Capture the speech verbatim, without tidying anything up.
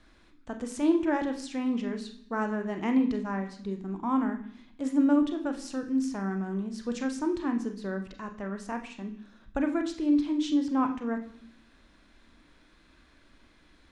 that the same dread of strangers, rather than any desire to do them honor, is the motive of certain ceremonies which are sometimes observed at their reception, but of which the intention is not direct.